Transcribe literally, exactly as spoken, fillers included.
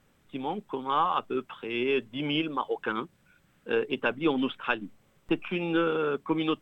estimons qu'on a à peu près dix mille Marocains euh, établis en Australie. C'est une euh, communauté